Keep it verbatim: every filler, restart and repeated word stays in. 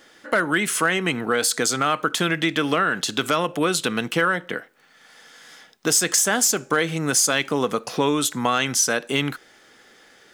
By reframing risk as an opportunity to learn, to develop wisdom and character. The success of breaking the cycle of a closed mindset in